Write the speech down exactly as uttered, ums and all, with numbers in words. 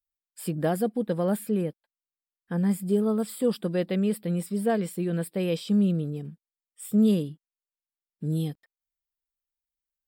Всегда запутывала след. Она сделала все, чтобы это место не связали с ее настоящим именем. С ней. Нет.